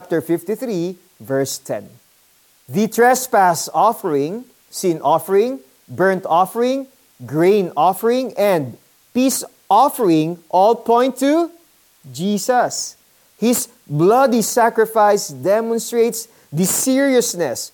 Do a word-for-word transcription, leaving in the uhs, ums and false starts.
chapter fifty-three, verse ten. The trespass offering, sin offering, burnt offering, grain offering, and peace offering all point to Jesus. His bloody sacrifice demonstrates the seriousness